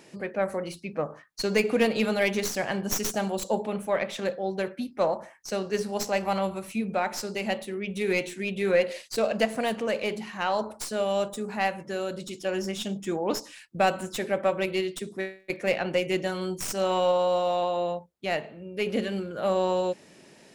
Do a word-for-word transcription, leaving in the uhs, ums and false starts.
prepare for these people. So they couldn't even register, and the system was open for actually older people. So this was like one of a few bugs. So they had to redo it, redo it. So definitely it helped uh, to have the digitalization tools, but the Czech Republic did it too quickly, and they didn't, uh, yeah, they didn't, uh,